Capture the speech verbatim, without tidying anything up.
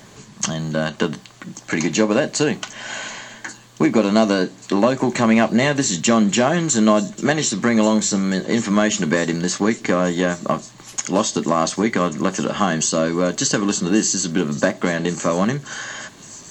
and uh, did a pretty good job of that too. We've got another local coming up now. This is John Jones, and I managed to bring along some information about him this week. I, uh, I lost it last week. I left it at home, so uh, just have a listen to this. This is a bit of a background info on him.